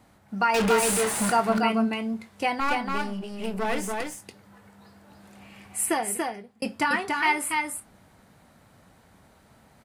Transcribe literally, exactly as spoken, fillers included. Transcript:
by this government cannot, cannot be reversed. reversed. Sir, Sir, the time, time has, has